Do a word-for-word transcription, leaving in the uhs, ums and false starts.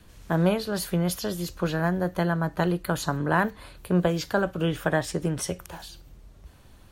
A més, les finestres disposaran de tela metàl·lica o semblant que impedisca la proliferació d'insectes.